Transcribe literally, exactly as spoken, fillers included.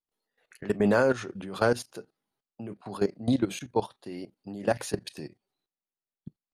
Les ménages, du reste, ne pourraient ni le supporter, ni l'accepter.